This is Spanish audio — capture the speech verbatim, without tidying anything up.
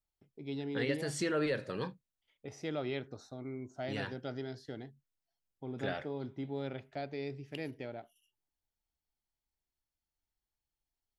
pequeña Ahí está el minoría, cielo abierto, ¿no? es cielo abierto, son faenas de Ya, otras dimensiones, por lo claro. tanto el tipo de rescate es diferente. Ahora,